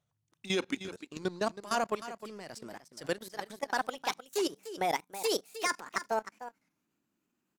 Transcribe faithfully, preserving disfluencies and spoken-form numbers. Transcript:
Οι επίτες. Είναι μια πάρα πολύ κακή μέρα σήμερα. Σε περίπτωση που δεν ακούσατε, πάρα πολύ κακή μέρα. Κάπα. Αυτό.